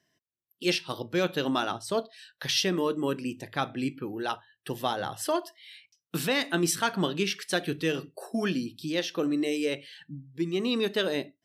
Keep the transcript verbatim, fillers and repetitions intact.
יש הרבה יותר מה לעשות, קשה מאוד מאוד להיתקע בלי פעולה טובה לעשות, והמשחק מרגיש קצת יותר קולי, כי יש כל מיני uh, בניינים יותר, uh,